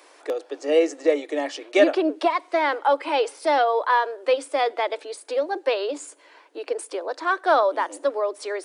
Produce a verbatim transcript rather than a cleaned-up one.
goes, but today's the day you can actually get you them. You can get them. Okay, so um, they said that if you steal a base, you can steal a taco. That's mm-hmm. the World Series